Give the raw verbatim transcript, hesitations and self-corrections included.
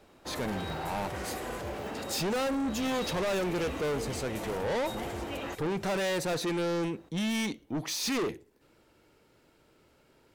시간입니다. 자, 지난주 전화 연결했던 새싹이죠. 동탄에 사시는 이욱씨.